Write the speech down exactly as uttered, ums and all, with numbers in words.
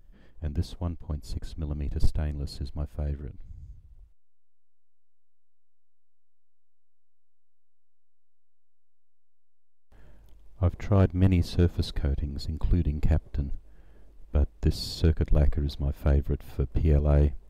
and this one point six millimeter stainless is my favourite. I've tried many surface coatings including Kapton, but this circuit lacquer is my favourite for P L A